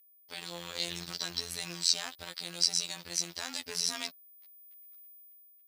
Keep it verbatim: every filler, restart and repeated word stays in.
Pero eh, lo importante es denunciar para que no se sigan presentando y precisamente